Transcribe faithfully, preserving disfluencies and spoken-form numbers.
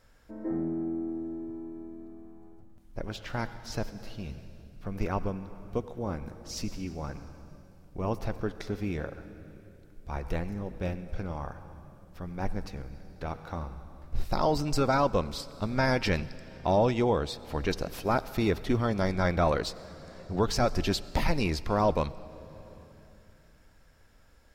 That was track seventeen from the album Book one, C D one, Well-Tempered Clavier by Daniel Ben Pinar from Magnatune dot com. Thousands of albums, imagine, all yours for just a flat fee of two hundred ninety-nine dollars. It works out to just pennies per album.